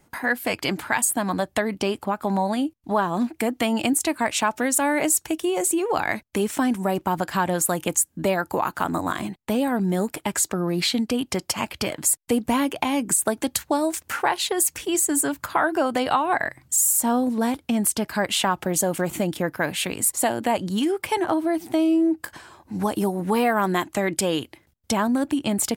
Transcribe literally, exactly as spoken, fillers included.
perfect impress them on the third date guacamole? Well, good thing Instacart shoppers are as picky as you are. They find ripe avocados like it's their guac on the line. They are milk expiration date detectives. They bag eggs like the twelve precious pieces of cargo they are. So let Instacart shoppers overthink your groceries so that you can overthink what you'll wear on that third date. Download the Instacart